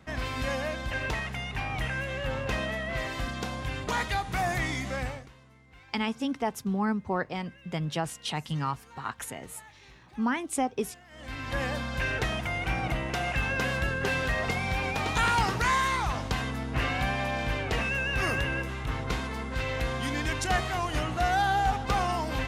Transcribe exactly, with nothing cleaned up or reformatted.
And I think that's more important than just checking off boxes. Mindset is